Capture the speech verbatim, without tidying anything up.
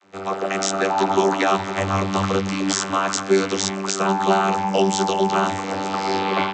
Pakken excellent de Gloria en haar dappere team smaakspeurders staan klaar om ze te ontruimen.